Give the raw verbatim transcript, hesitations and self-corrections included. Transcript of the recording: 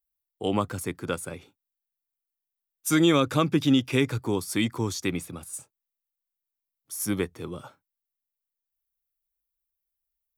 お任せください。次は完璧に計画を遂行してみせます。すべては